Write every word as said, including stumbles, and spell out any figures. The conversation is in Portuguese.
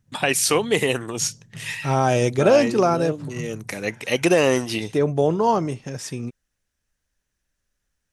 Mais ou menos. Ah, é grande Mais lá, né, ou pô? menos, cara. É, é grande. Tem um bom nome, assim.